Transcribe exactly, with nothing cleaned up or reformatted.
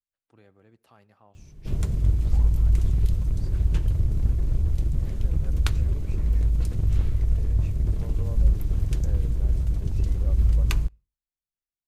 Buraya böyle bir tiny house.